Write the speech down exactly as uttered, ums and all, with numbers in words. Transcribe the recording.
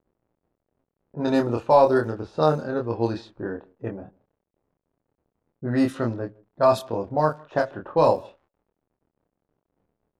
In the name of the Father, and of the Son, and of the Holy Spirit. Amen. We read from the Gospel of Mark, chapter twelve.